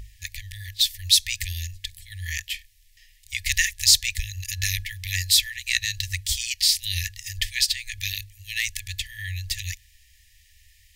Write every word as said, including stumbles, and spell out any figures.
that converts from SpeakOn to QuarterEdge. You connect the SpeakOn adapter by inserting it into the keyed slot and twisting about one eighth of a turn until it